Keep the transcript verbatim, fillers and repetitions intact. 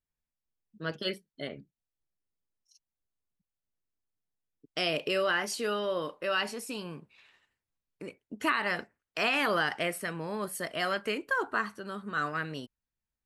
Uma que... é. É, eu acho, eu acho assim, cara, ela, essa moça, ela tentou parto normal, amiga.